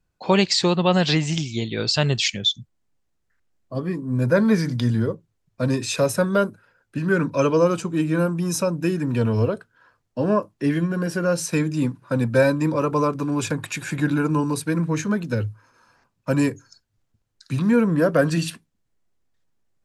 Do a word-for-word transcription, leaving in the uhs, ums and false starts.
Koleksiyonu bana rezil geliyor. Sen ne düşünüyorsun? Abi neden rezil geliyor? Hani şahsen ben bilmiyorum, arabalarla çok ilgilenen bir insan değilim genel olarak. Ama evimde mesela sevdiğim, hani beğendiğim arabalardan oluşan küçük figürlerin olması benim hoşuma gider. Hani bilmiyorum ya, bence hiç